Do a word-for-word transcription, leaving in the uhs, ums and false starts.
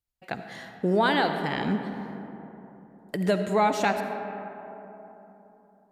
One of them, the brush up